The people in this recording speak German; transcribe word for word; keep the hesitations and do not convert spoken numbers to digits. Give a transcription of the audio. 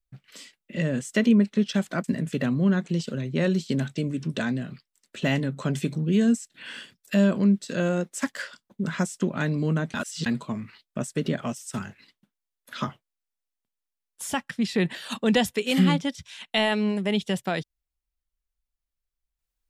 äh, Steady-Mitgliedschaft ab, entweder monatlich oder jährlich, je nachdem, wie du deine Pläne konfigurierst. Äh, und äh, zack, hast du ein monatliches Einkommen, was wir dir auszahlen. Ha. Zack, wie schön. Und das beinhaltet, hm. ähm, wenn ich das bei euch